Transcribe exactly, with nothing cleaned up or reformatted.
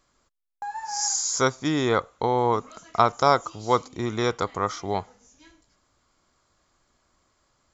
софия а так вот и лето прошло